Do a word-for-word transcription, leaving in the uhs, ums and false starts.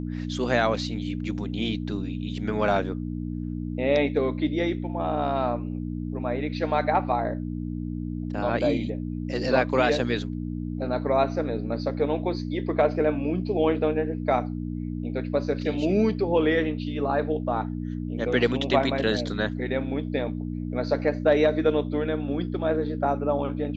surreal, assim, de, de bonito e de memorável? É, então, eu queria ir pra uma, pra uma ilha que chama Agavar. Tá, o nome da ilha. É, é na Croácia mesmo? É na Croácia mesmo, mas só que eu não consegui por causa que ela é muito longe de onde a gente ficar. Então, tipo assim, ia ser muito rolê a gente ir lá e voltar. Então, é perder muito tempo em trânsito, né? Perder muito tempo. Mas só que essa daí, a vida noturna é muito mais agitada da onde a gente